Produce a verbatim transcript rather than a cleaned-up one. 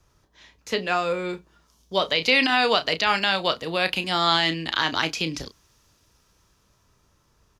to know what they do know, what they don't know, what they're working on. Um, I tend to